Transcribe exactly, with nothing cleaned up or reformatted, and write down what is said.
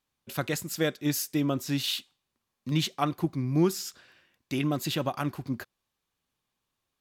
vergessenswert ist, den man sich nicht angucken muss, den man sich aber angucken kann.